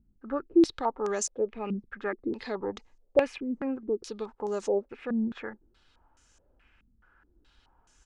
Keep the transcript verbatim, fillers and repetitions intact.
The bookcase proper rested upon this projecting cupboard, thus raising the books above the level of the furniture.